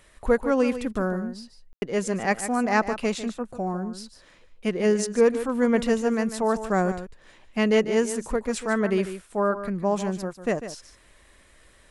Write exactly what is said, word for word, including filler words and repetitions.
quick relief to burns. It is an excellent application for corns. It is good for rheumatism and sore throat, and it is the quickest remedy for convulsions or fits.